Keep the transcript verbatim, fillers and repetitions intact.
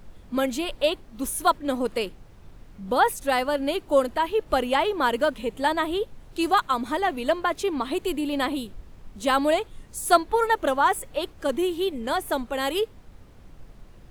म्हणजे एक दुःस्वप्न होते. बस ड्रायव्हरने कोणताही पर्यायी मार्ग घेतला नाही किंवा आम्हाला विलंबाची माहिती दिली नाही, ज्यामुळे संपूर्ण प्रवास एक कधीही न संपणारी